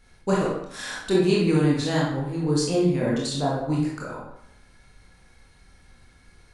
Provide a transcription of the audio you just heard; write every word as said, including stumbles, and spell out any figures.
Well, to give you an example, he was in here just about a week ago.